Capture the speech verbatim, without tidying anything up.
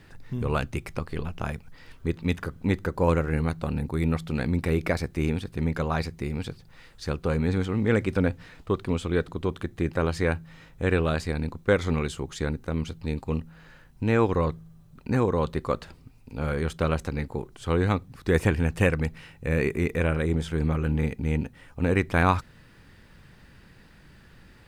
hmm. jollain TikTokilla tai mit, mitkä, mitkä kohderyhmät on niin kuin innostuneet, minkä ikäiset ihmiset ja minkälaiset ihmiset siellä toimii. Esimerkiksi mielenkiintoinen tutkimus oli, että kun tutkittiin tällaisia erilaisia niin kuin persoonallisuuksia, niin tämmöiset niin kuin neuro, neurootikot, jos tällaista, niin kuin, se oli ihan tieteellinen termi eräälle ihmisryhmälle, niin, niin on erittäin ah-